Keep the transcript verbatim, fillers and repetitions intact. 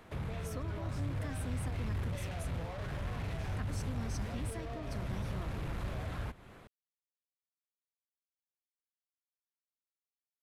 総合文化政策学部卒株式会社天才工場代表。